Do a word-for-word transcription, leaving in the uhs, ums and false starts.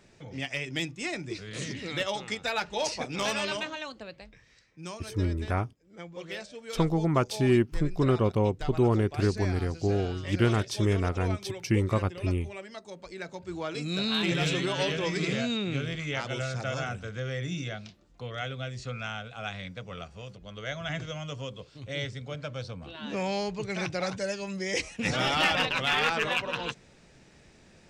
¿Me entiendes? Sí. De, o quita la copa. No, no, no. No, no. 좋습니다. 천국은 마치 품꾼을 얻어 포도원에 들여보내려고 이른 아침에 나간 집주인과 같으니 cobrarle un adicional a la gente por la foto. Cuando vean una gente tomando fotos, eh, cincuenta pesos más. Claro. No, porque el restaurante le conviene. Claro, claro.